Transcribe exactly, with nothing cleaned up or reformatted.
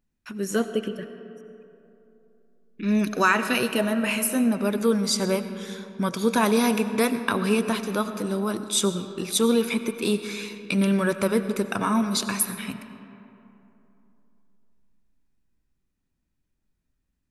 بالظبط كده. مم، وعارفة ايه كمان، بحس ان برضو ان الشباب مضغوط عليها جدا، او هي تحت ضغط، اللي هو الشغل الشغل في حتة ايه، ان المرتبات بتبقى معاهم مش احسن حاجة.